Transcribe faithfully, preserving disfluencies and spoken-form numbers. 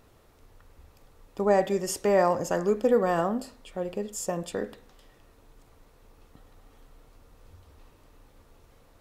the way I do the spale is I loop it around, try to get it centered.